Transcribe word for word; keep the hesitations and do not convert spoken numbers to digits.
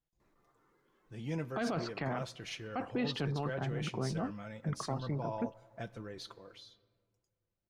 The University of Gloucestershire holds its graduation ceremony and summer ball at the racecourse.